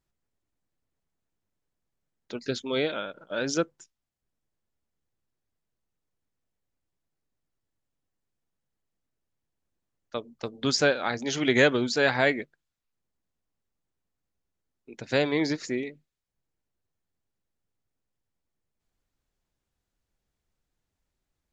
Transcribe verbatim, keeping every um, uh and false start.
أنت قلت اسمه ايه؟ ع- عزت. طب طب دوس، عايزين نشوف الاجابه، دوس اي حاجه. انت فاهم ايه وزفت ايه؟